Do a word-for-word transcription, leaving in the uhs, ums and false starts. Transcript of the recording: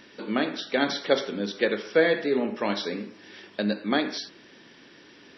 That Manx gas customers get a fair deal on pricing and that Manx